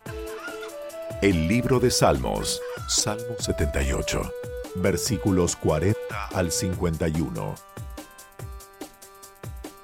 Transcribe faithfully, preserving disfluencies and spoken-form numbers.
El libro de Salmos, Salmo setenta y ocho, versículos cuarenta al cincuenta y uno.